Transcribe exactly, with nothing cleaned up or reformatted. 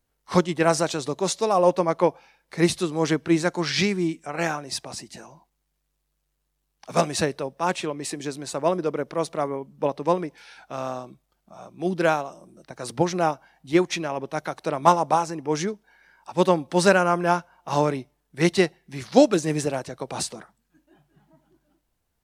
chodiť raz za čas do kostola, ale o tom, ako Kristus môže prísť ako živý, reálny spasiteľ. A veľmi sa jej to páčilo, myslím, že sme sa veľmi dobre porozprávali, bola to veľmi uh, múdra, taká zbožná dievčina, alebo taká, ktorá mala bázeň Božiu a potom pozerá na mňa a hovorí, viete, vy vôbec nevyzeráte ako pastor.